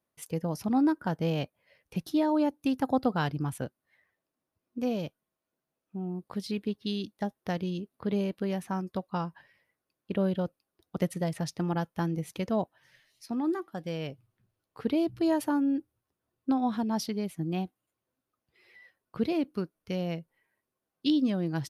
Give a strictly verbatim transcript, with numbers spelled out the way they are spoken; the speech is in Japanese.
ですけど、その中で敵屋をやっていたことがあります。で、うん、くじ引きだったり、クレープ屋さんとか、いろいろお手伝いさしてもらったんですけど、その中でクレープ屋さんのお話ですね。クレープっていい匂いがし